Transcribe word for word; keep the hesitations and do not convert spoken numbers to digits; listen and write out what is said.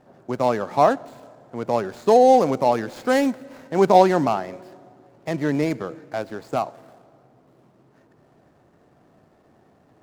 with all your heart, and with all your soul, and with all your strength, and with all your mind, and your neighbor as yourself.